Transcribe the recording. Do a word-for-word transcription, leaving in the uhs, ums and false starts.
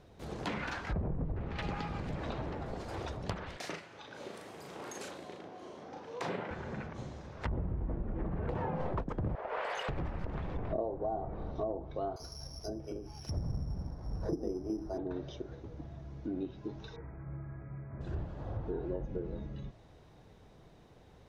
Oh wow, oh wow, okay. Maybe I know kill me. No, that's brilliant.